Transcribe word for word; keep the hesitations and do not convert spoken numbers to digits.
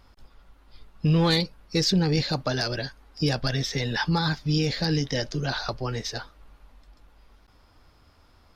Nue es una vieja palabra, y aparece en la más vieja literatura japonesa.